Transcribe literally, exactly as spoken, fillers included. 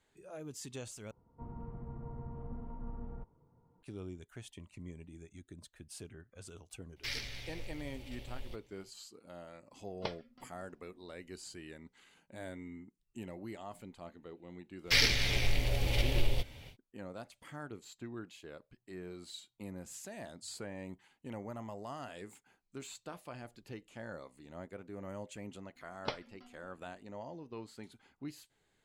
I would suggest there are particularly the Christian community that you can consider as an alternative. And, and, and you talk about this uh, whole part about legacy, and and you know we often talk about when we do the, you know, that's part of stewardship is in a sense saying, you know, when I'm alive, there's stuff I have to take care of. You know, I got to do an oil change on the car. I take care of that. You know, all of those things we.